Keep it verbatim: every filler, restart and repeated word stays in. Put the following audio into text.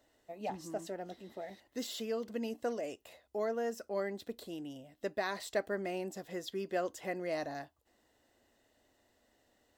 Yes, mm-hmm. that's what I'm looking for. The shield beneath the lake, Orla's orange bikini, the bashed up remains of his rebuilt Henrietta.